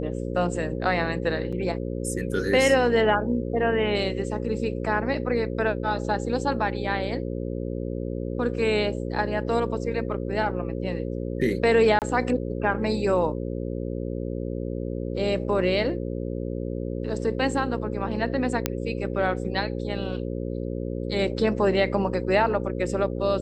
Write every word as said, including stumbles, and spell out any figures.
Entonces, obviamente lo elegiría. Sí, entonces, Pero de dar, pero de, de sacrificarme, porque, pero, o sea, sí lo salvaría a él, porque haría todo lo posible por cuidarlo, ¿me entiendes? sí, Pero ya sacrificarme yo eh, por él, lo estoy pensando, porque imagínate me sacrifique, pero al final, ¿quién, eh, quién podría como que cuidarlo? Porque solo puedo